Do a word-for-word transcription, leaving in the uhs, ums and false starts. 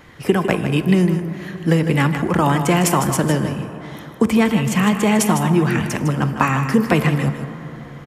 ขึ้นออกไปอีกนิดนึงเลยไปน้ำพุร้อนแจ้ซ้อนซะเลยอุทยานแห่งชาติแจ้ซ้อนอยู่ห่างจากเมืองลำปางขึ้นไปทางเหนือ